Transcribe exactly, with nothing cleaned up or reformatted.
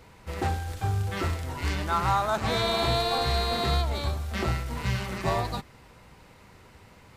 And I holler, hey.